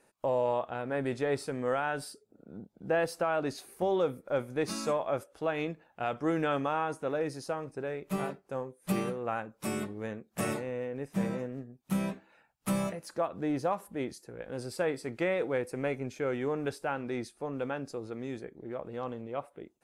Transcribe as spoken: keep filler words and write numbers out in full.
or uh, maybe Jason Mraz. Their style is full of, of this sort of playing. Uh, Bruno Mars, the lazy song today. I don't feel like doing anything. It's got these offbeats to it. And as I say, it's a gateway to making sure you understand these fundamentals of music. We got the on in the offbeat.